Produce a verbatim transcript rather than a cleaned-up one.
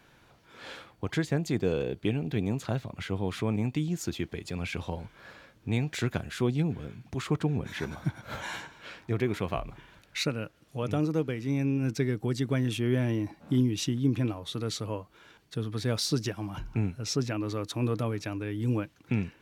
我之前记得别人对您采访的时候说，您第一次去北京的时候，您只敢说英文，不说中文，是吗？有这个说法吗？是的，我当时到北京这个国际关系学院英语系应聘老师的时候，就是不是要试讲嘛？嗯，试讲的时候从头到尾讲的英文。嗯，